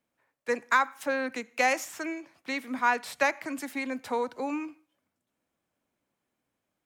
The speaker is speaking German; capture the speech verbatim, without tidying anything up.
den Apfel gegessen, blieb im Hals stecken, sie fielen tot um.